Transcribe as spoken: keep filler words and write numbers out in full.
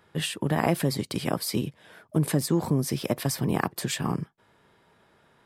oder eifersüchtig auf sie und versuchen, sich etwas von ihr abzuschauen.